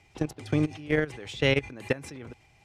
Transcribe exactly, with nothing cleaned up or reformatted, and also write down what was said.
between the ears, their shape, and the density of the